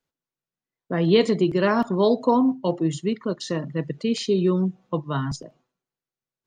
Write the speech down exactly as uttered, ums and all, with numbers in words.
Wy hjit dy graach wolkom op ús wyklikse repetisjejûn op woansdei.